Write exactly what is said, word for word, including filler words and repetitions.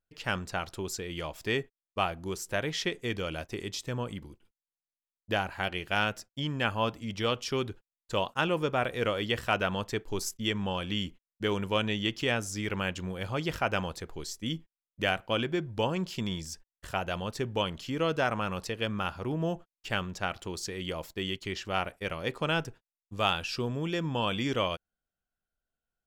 کمتر توسعه یافته و گسترش عدالت اجتماعی بود. در حقیقت این نهاد ایجاد شد تا علاوه بر ارائه خدمات پستی مالی به عنوان یکی از زیرمجموعه‌های خدمات پستی، در قالب بانک نیز خدمات بانکی را در مناطق محروم و کمتر توسعه یافته کشور ارائه کند و شمول مالی را